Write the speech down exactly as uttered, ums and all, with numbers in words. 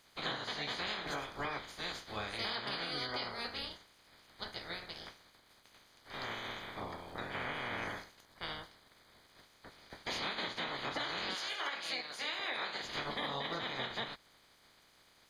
See, Sandra rocks this way. Yeah, Ruby, look at Ruby. Look at Ruby. Oh. Huh. I just don't know. She likes it too. I just don't know.